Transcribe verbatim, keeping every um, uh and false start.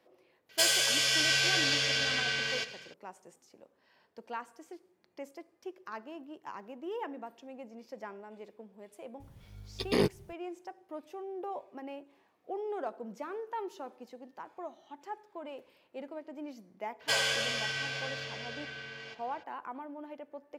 পরীক্ষা ছিল, class test ছিল। তো ক্লাস টেস্টের টেস্টের ঠিক আগে আগে দিয়ে আমি বাথরুমে গিয়ে জিনিসটা জানলাম যে এরকম হয়েছে, এবং সেই এক্সপিরিয়েন্সটা প্রচণ্ড মানে অন্যরকম। জানতাম সব কিছু, কিন্তু তারপর হঠাৎ করে এরকম একটা জিনিস দেখা এবং দেখার পরে স্বাভাবিক হওয়াটা, আমার মনে হয় এটা প্রত্যেক